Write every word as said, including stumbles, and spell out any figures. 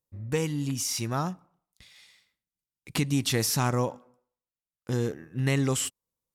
bellissima che dice: sarò eh, nello